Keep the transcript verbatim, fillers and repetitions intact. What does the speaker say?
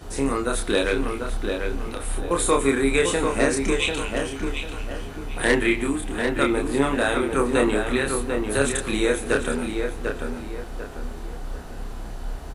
On the scleral, on the scleral, the force of irrigation has irrigation has and reduced, and the maximum diameter of the nucleus just clears the tunnel.